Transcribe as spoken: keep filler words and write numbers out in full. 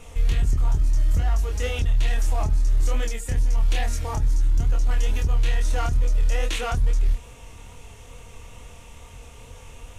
So many sets in my best spots. Not the pun, give a man shots, make the eggs up, make it.